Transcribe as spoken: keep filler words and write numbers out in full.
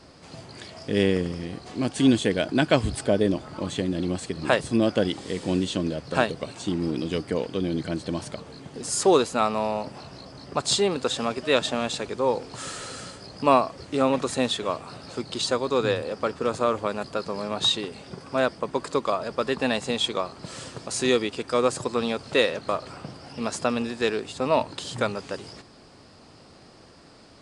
えーまあ、次の試合が中ふつかでの試合になりますけども、はい、そのあたり、えー、コンディションであったりとか、はい、チームの状況、どのように感じてますか？そうですね、あのまあ、チームとして負けてはしまいましたけど、まあ、岩本選手が復帰したことでやっぱりプラスアルファになったと思いますし、まあ、やっぱ僕とかやっぱ出てない選手が水曜日結果を出すことによってやっぱ今スタメンで出てる人の危機感だったり